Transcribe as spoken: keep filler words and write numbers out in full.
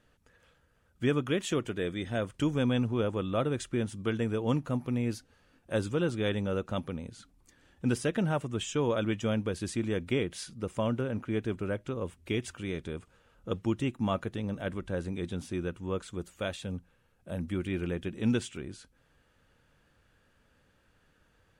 We have a great show today. We have two women who have a lot of experience building their own companies as well as guiding other companies. In the second half of the show, I'll be joined by Cecilia Gates, the founder and creative director of Gates Creative, a boutique marketing and advertising agency that works with fashion and beauty-related industries.